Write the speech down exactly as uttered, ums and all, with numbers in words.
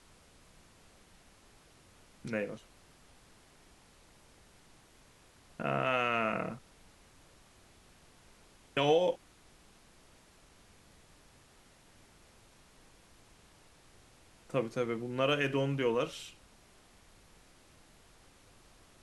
Ne var? Ha. Ya o tabii tabii bunlara add-on diyorlar.